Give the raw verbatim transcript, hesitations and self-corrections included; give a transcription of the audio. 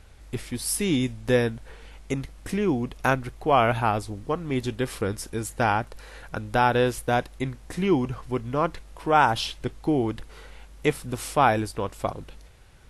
if you see, then include and require has one major difference is that, and that is that include would not crash the code if the file is not found.